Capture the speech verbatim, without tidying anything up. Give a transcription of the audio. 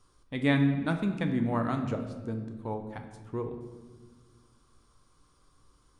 Again, nothing can be more unjust than to call cats cruel.